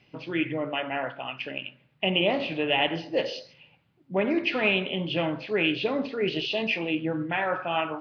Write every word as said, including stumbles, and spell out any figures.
three during my marathon training? And the answer to that is this. When you train in zone three, zone three is essentially your marathon